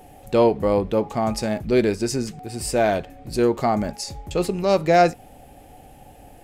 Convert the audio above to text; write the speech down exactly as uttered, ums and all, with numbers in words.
Dope, bro. Dope content. Look at this. This is this is sad. Zero comments. Show some love, guys.